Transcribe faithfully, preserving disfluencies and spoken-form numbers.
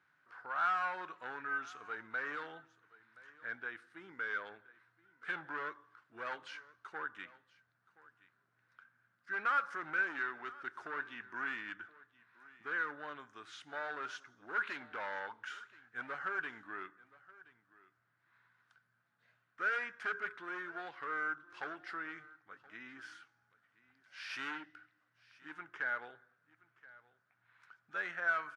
proud owners of a male and a female Pembroke Welsh Corgi. If you're not familiar with the Corgi breed, they are one of the smallest working dogs in the herding group. They typically will herd poultry like geese, sheep, even cattle. They have